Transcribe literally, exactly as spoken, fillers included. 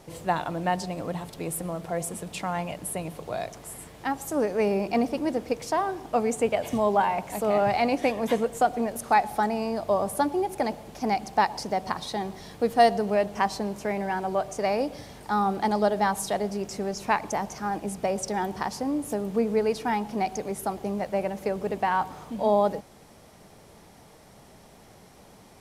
With that, I'm imagining it would have to be a similar process of trying it and seeing if it works. Absolutely. Anything with a picture obviously gets more likes, okay. or anything with something that's quite funny or something that's going to connect back to their passion. We've heard the word passion thrown around a lot today, um, and a lot of our strategy to attract our talent is based around passion. So we really try and connect it with something that they're going to feel good about, mm-hmm. or that